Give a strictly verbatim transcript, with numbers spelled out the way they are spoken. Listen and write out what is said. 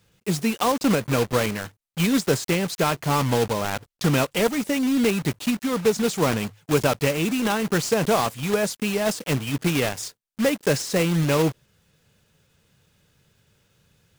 is the ultimate no-brainer. Use the Stamps dot com mobile app to mail everything you need to keep your business running with up to eighty-nine percent off U S P S and U P S. Make the same no